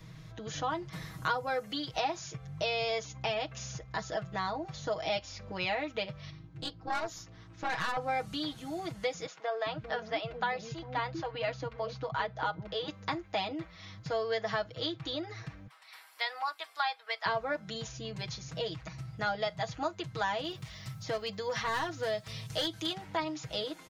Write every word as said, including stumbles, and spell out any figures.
substitution. Our B S is x as of now, so x squared equals, for our B U, this is the length of the entire secant, so we are supposed to add up eight and ten, so we'll have eighteen, then multiplied with our B C, which is eight. Now let us multiply. So we do have uh, eighteen times eight